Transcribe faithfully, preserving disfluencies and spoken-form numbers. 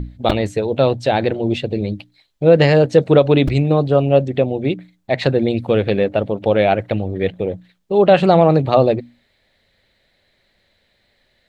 বানাইছে ওটা হচ্ছে আগের মুভির সাথে লিঙ্ক। এভাবে দেখা যাচ্ছে পুরাপুরি ভিন্ন জনরার দুইটা মুভি একসাথে লিঙ্ক করে ফেলে, তারপর পরে আরেকটা মুভি বের করে। তো ওটা আসলে আমার অনেক ভালো লাগে।